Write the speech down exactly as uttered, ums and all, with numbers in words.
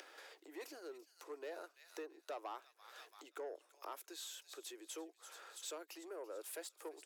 I virkeligheden på nær den, der var i går aftes på T V to, så har klima jo været et fast punkt